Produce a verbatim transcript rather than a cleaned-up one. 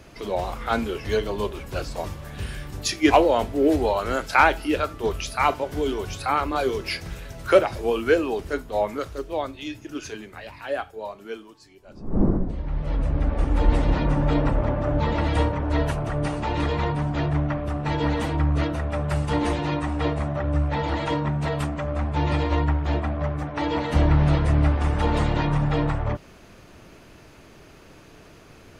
طبعا عنده joga låter dessa. طبعا بوه أنا تعاكي هتوش تعب بقولوش تعب ما يوش كرح والولو تقدر تقدر إيدو سليم هي حياة قوان ولو تسيدات.